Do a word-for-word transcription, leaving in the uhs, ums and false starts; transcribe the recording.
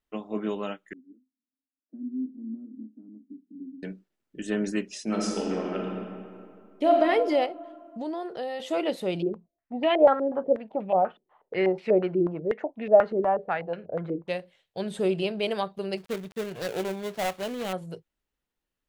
hobi olarak görüyor. Sence onlar mesela nasıl etkiliyor? Üzerimizde etkisi nasıl oluyor onların? Ya bence bunun eee, şöyle söyleyeyim. Güzel yanları da tabii ki var. Eee, söylediğin gibi. Çok güzel şeyler saydın öncelikle. Onu söyleyeyim. Benim aklımdaki bütün e, olumlu taraflarını yazdı,